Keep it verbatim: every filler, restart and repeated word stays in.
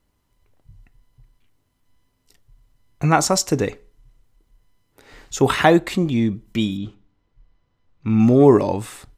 And that's us today. So how can you be more of